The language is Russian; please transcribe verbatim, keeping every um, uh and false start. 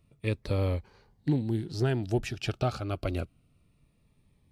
Это, ну, мы знаем, в общих чертах она понятна.